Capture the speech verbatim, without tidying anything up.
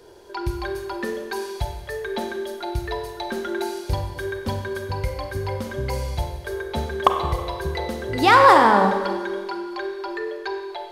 Yellow.